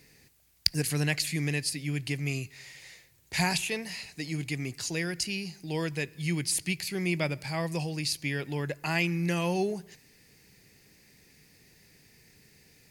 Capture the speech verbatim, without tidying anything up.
that for the next few minutes that you would give me passion, that you would give me clarity, Lord, that you would speak through me by the power of the Holy Spirit. Lord, I know